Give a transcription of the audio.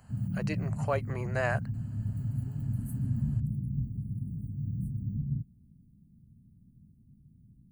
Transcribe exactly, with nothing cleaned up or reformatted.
I didn't quite mean that.